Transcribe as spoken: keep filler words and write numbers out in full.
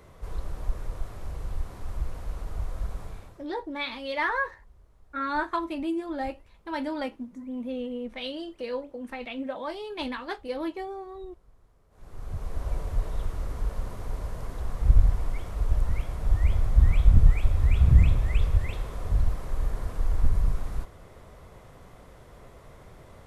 Lướt mạng gì đó. À, không thì đi du lịch, nhưng mà du lịch thì phải kiểu cũng phải rảnh rỗi này nọ các kiểu thôi chứ.